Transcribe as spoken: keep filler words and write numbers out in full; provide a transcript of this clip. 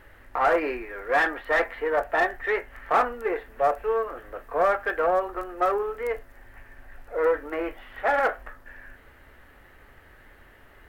I ransacked the pantry, found this bottle, and the cork had all gone mouldy, or it made syrup.